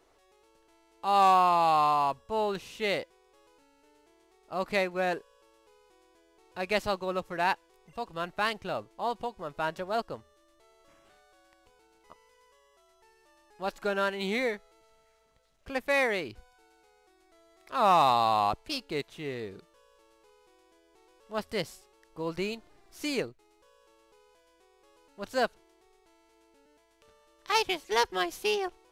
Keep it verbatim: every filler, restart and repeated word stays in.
Ah, bullshit. Okay, well, I guess I'll go look for that. Pokemon Fan Club. All Pokemon fans are welcome. What's going on in here? Clefairy. Ah, Pikachu. What's this? Goldeen? Seal. What's up? I just love my seal.